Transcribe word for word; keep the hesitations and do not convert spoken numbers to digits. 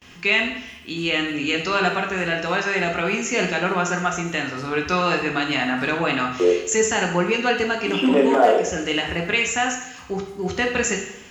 Y en, y en toda la parte del Alto Valle de la provincia el calor va a ser más intenso, sobre todo desde mañana. Pero bueno, César, volviendo al tema que nos convoca, que es el de las represas, usted presentó